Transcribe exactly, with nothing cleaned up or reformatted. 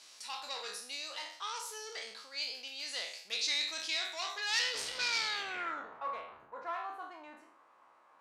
talk about what's new and awesome in Korean indie music. Make sure you click here for placement! Okay, we're trying out something new today.